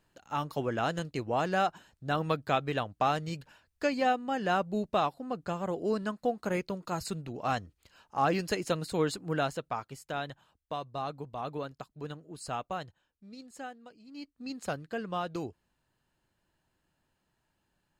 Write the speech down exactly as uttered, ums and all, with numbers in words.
ang kawalan ng tiwala ng magkabilang panig kaya malabo pa kung magkakaroon ng konkretong kasunduan. Ayon sa isang source mula sa Pakistan, pabago-bago ang takbo ng usapan, minsan mainit, minsan kalmado.